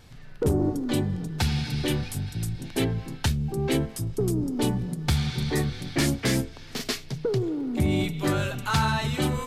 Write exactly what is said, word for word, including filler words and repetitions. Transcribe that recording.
People, are you